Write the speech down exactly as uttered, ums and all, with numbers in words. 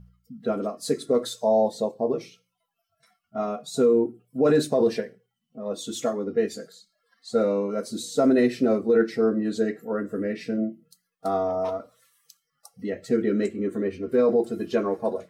done about six books, all self-published. Uh, so what is publishing? Well, let's just start with the basics. So that's a dissemination of literature, music, or information, uh, the activity of making information available to the general public.